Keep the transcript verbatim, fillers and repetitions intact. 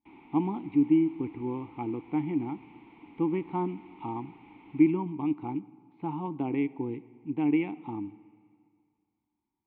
ᱟᱢᱟᱜ ᱡᱩᱫᱤ ᱯᱟᱹᱴᱷᱩᱣᱟᱹ ᱦᱟᱞᱚᱛ ᱛᱟᱦᱮᱱᱟ ᱛᱚᱵᱮ ᱠᱷᱟᱱ ᱟᱢ ᱵᱤᱞᱚᱢ ᱵᱟᱝᱠᱷᱟᱱ ᱥᱟᱦᱟᱣ ᱫᱟᱲᱮ ᱠᱚᱭ ᱫᱟᱲᱮᱭᱟᱜ ᱟᱢ।